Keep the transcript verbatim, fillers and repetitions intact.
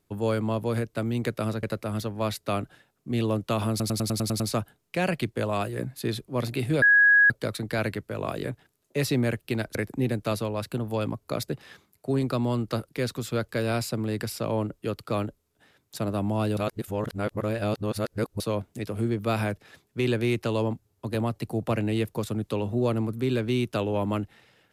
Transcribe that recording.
voimaa, voi heittää minkä tahansa, ketä tahansa vastaan, milloin tahansa kärkipelaajien, siis varsinkin hyökkäyksen kärkipelaajien. Esimerkkinä niiden taso on laskenut voimakkaasti. Kuinka monta keskushyökkäjää S M-liigassa on, jotka on, sanotaan maajohtaja, niitä on hyvin vähän. Ville Viitaluoman, okei okay, Matti Kuparinen I F K:ssa on nyt ollut huono, mutta Ville Viitaluoman